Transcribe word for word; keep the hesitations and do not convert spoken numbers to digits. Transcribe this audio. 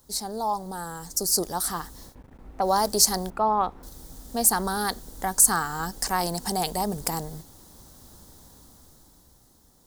ดิฉันลองมาสุดๆแล้วค่ะแต่ว่าดิฉันก็ไม่สามารถรักษาใครในแผนกได้เหมือนกัน